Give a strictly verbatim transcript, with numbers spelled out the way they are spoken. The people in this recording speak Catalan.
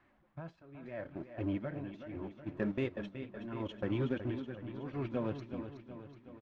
Passa l'hivern en hibernació i també es troben en els períodes més calorosos de l'estiu.